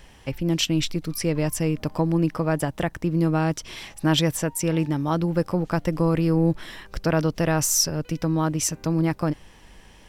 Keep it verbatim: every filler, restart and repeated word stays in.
Aj finančné inštitúcie viacej to komunikovať, zatraktívňovať, snažiať sa cieliť na mladú vekovú kategóriu, ktorá doteraz, títo mladí sa tomu nejako